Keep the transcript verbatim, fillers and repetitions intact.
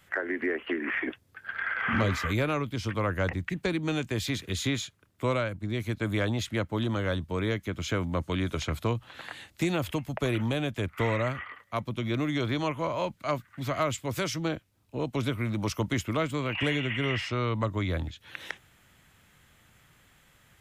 καλή διαχείριση. Μάλιστα. Για να ρωτήσω τώρα κάτι. Τι περιμένετε εσείς, εσείς τώρα, επειδή έχετε διανύσει μια πολύ μεγάλη πορεία και το σέβομαι απολύτως αυτό, τι είναι αυτό που περιμένετε τώρα από τον καινούργιο δήμαρχο, που θα ας υποθέσουμε, όπως δείχνουν οι δημοσκοπήσεις τουλάχιστον, θα κλαίγεται ο κύριος Μπακογιάννης.